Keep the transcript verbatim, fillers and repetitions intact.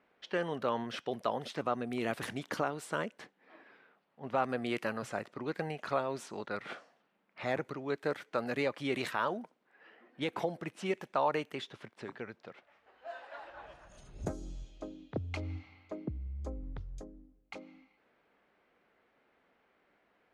Und am spontansten, wenn man mir einfach Niklaus sagt. Und wenn man mir dann noch sagt Bruder Niklaus oder Herr Bruder, dann reagiere ich auch. Je komplizierter die Anrede, desto verzögerter.